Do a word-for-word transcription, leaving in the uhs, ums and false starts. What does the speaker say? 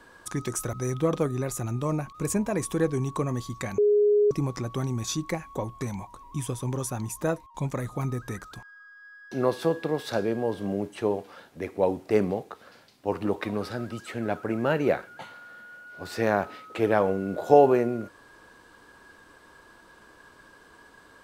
Escrito extra de Eduardo Aguilar Sarandona, presenta la historia de un ícono mexicano, el último tlatoani mexica, Cuauhtémoc, y su asombrosa amistad con Fray Juan de Tecto. Nosotros sabemos mucho de Cuauhtémoc por lo que nos han dicho en la primaria. O sea, que era un joven